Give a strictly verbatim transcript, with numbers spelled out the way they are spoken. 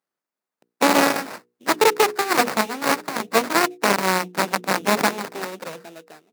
Yo creo que es como el cariño que me tengo, pero pues yo también sigo trabajando acá, ¿no?